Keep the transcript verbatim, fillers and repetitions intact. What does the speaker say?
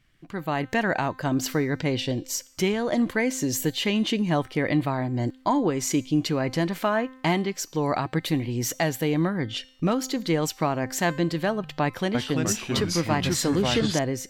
Provide better outcomes for your patients. Dale embraces the changing healthcare environment, always seeking to identify and explore opportunities as they emerge. Most of Dale's products have been developed by clinicians, by clinicians to provide a solution that is